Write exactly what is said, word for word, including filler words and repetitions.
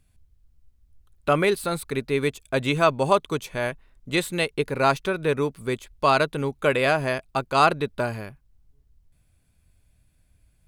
ਤਮਿਲ ਸੰਸਕ੍ਰਿਤੀ ਵਿੱਚ ਅਜਿਹਾ ਬਹੁਤ ਕੁਝ ਹੈ, ਜਿਸ ਨੇ ਇੱਕ ਰਾਸ਼ਟਰ ਦੇ ਰੂਪ ਵਿੱਚ ਭਾਰਤ ਨੂੰ ਘੜ੍ਹਿਆ ਹੈ, ਆਕਾਰ ਦਿੱਤਾ ਹੈ।